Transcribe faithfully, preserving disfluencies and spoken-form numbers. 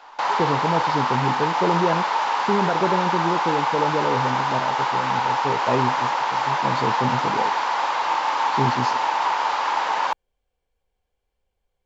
que son como ochocientos mil pesos colombianos. Sin embargo, tengo entendido que en Colombia lo dejan más barato que en el resto de países, entonces no sé cómo sería eso. Sí, sí, sí.